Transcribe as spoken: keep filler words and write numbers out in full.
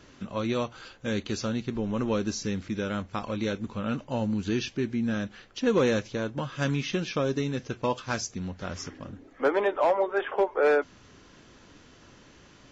آیا کسانی که به عنوان واحد صنفی دارن فعالیت میکنن آموزش ببینن؟ چه باید کرد؟ ما همیشه شاهد این اتفاق هستیم متاسفانه. ببینید آموزش خب